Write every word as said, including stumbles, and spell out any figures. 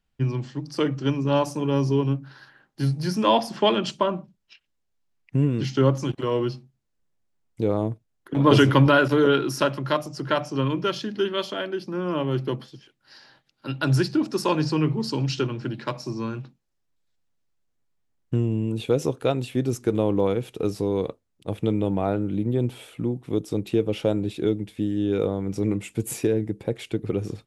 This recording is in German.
die in so einem Flugzeug drin saßen oder so, ne? Die, die sind auch so voll entspannt. Die Hm, stört's nicht, glaube ich. ja. Kommt wahrscheinlich, Also, kommt da, also ist halt von Katze zu Katze dann unterschiedlich wahrscheinlich, ne? Aber ich glaube, an, an sich dürfte es auch nicht so eine große Umstellung für die Katze sein. hm, ich weiß auch gar nicht, wie das genau läuft. Also, auf einem normalen Linienflug wird so ein Tier wahrscheinlich irgendwie ähm, in so einem speziellen Gepäckstück oder so